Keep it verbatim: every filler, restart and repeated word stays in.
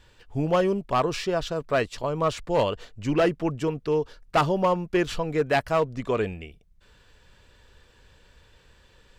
হুমায়ুন পারস্যে আসার প্রায় ছয় মাস পর জুলাই পর্যন্ত তাহমাস্পের সঙ্গে দেখা অবধি করেননি।